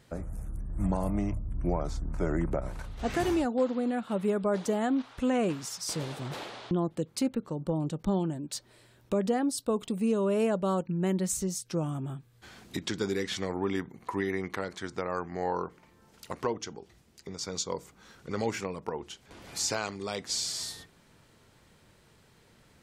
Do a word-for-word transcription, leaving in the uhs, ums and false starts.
Mommy was very bad. Academy Award winner Javier Bardem plays Silva, not the typical Bond opponent. Bardem spoke to V O A about Mendes' drama. It took the direction of really creating characters that are more approachable, in the sense of an emotional approach. Sam likes